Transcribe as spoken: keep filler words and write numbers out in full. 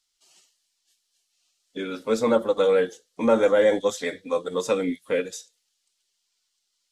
Y después una protagonista, una de Ryan Gosling, donde no salen mujeres.